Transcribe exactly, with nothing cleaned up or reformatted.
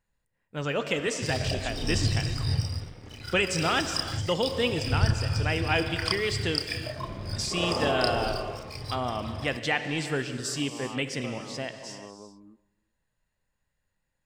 And I was like, okay, this is actually kind of, this is kind of cool. But it's nonsense. The whole thing is nonsense. And I, I would be curious to see the, um, yeah, the Japanese version to see if it makes any more sense.